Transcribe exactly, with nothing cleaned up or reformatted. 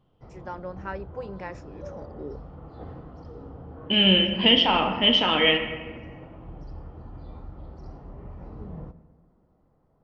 制当中，它不应该属于宠物。嗯，很少很少人。